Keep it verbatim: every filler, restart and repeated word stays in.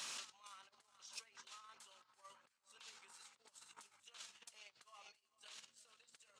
Cause mine and more straight line don't work. So niggas is forced to do dirt and God made dirt. So this dirt